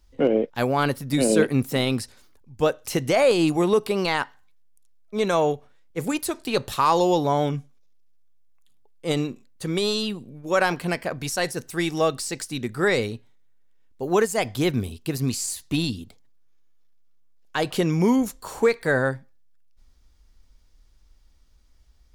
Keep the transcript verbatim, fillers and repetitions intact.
Right. I wanted to do right. certain things. But today we're looking at, you know, if we took the Apollo alone, and to me, what I'm going to, besides the three lug sixty degree, but what does that give me? It gives me speed. I can move quicker